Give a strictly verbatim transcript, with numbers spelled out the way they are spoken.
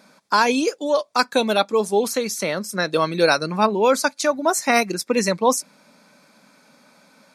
Aí o, a Câmara aprovou os seiscentos, né, deu uma melhorada no valor, só que tinha algumas regras. Por exemplo,